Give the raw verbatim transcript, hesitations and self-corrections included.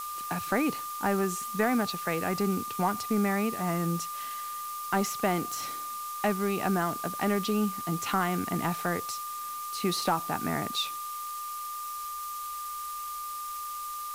afraid. I was very much afraid. I didn't want to be married, and I spent every amount of energy and time and effort to stop that marriage.